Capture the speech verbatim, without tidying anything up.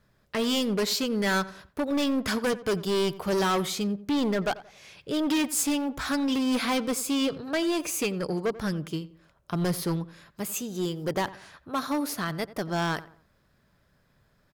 ꯑꯌꯦꯡꯕꯁꯤꯡꯅ ꯄꯨꯛꯅꯤꯡ ꯊꯧꯒꯠꯄꯒꯤ ꯈꯣꯜꯂꯥꯎꯁꯤꯡ ꯄꯤꯅꯕ ꯏꯪꯒꯤꯠꯁꯤꯡ ꯐꯪꯂꯤ ꯍꯥꯏꯕꯁꯤ ꯃꯌꯦꯛ ꯁꯦꯡꯅ ꯎꯕ ꯐꯪꯈꯤ, ꯑꯃꯁꯨꯡ ꯃꯁꯤ ꯌꯦꯡꯕꯗ ꯃꯍꯧꯁꯥ ꯅꯠꯇꯕ